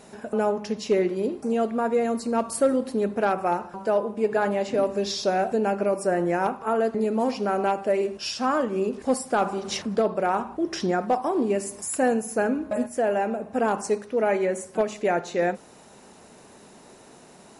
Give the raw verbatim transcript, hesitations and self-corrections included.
nauczycieli, nie odmawiając im absolutnie prawa do ubiegania się o wyższe wynagrodzenia, ale nie można na tej szali postawić dobra ucznia, bo on jest sensem i celem pracy, która jest w oświacie.